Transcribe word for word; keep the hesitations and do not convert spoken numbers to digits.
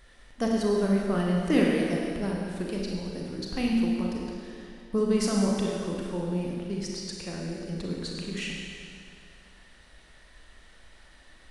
That is all very fine in theory. A plan of forgetting whatever is painful, but it will be somewhat difficult for me, at least, to carry it into execution.